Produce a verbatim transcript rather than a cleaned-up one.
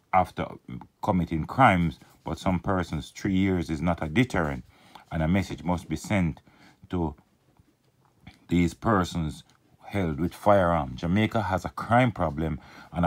after committing crimes, but some persons, three years is not a deterrent, and a message must be sent to these persons held with firearms. Jamaica has a crime problem, and